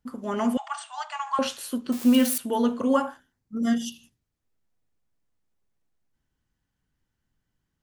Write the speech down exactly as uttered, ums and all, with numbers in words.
Que bom, não vou pôr cebola que eu não gosto de comer cebola crua, mas